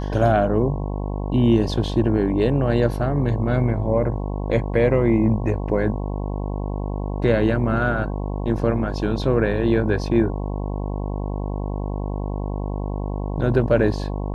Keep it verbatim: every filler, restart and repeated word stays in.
Claro, y eso sirve bien, no hay afán, es más, mejor espero y después que haya más información sobre ellos decido. ¿No te parece?